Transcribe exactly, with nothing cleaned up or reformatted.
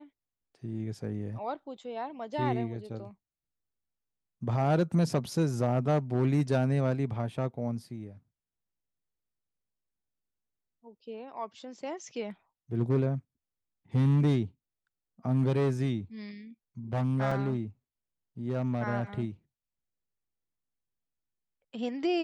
ठीक है, सही है। और पूछो यार, मजा आ रहा है ठीक है, मुझे चल। तो। भारत में सबसे ज्यादा बोली जाने वाली भाषा कौन सी है? ओके, ऑप्शंस है इसके? बिल्कुल है। हिंदी, अंग्रेजी, हम्म। बंगाली हाँ। या हाँ। मराठी? हिंदी।